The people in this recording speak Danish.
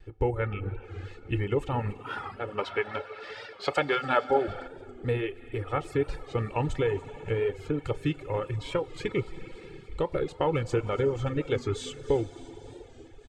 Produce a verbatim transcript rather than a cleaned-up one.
boghandlen i Lufthavnen. Ja, det var spændende. Så fandt jeg den her bog med et ret fedt sådan omslag, øh, fed grafik og en sjov titel. Gopler elsker baglænsætten, og det var sådan Niklas' bog.